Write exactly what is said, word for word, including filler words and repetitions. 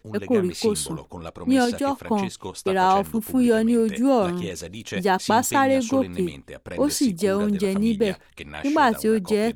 Un legame simbolo con la promessa che Francesco sta facendo pubblicamente. La Chiesa dice si impegna solennemente a prendersi cura della famiglia che nasce da una coppia